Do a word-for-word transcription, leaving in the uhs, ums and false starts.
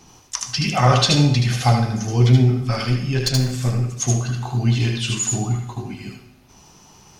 Die Arten, die gefangen wurden, variierten von Vogelkoje zu Vogelkoje.